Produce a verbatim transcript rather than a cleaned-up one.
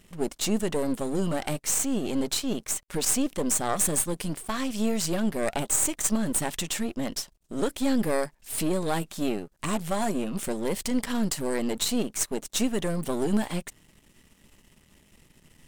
with Juvederm Voluma X C in the cheeks perceived themselves as looking five years younger at six months after treatment. Look younger, feel like you. Add volume for lift and contour in the cheeks with Juvederm Voluma X C.